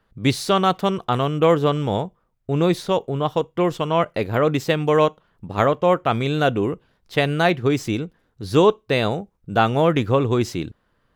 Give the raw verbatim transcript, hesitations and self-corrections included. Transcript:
বিশ্বনাথন আনন্দৰ জন্ম ঊনৈছশ ঊনসত্তৰ চনৰ এঘাৰ ডিচেম্বৰত ভাৰতৰ তামিলনাডুৰ চেন্নাইত হৈছিল, য'ত তেওঁ ডাঙৰ দীঘল হৈছিল।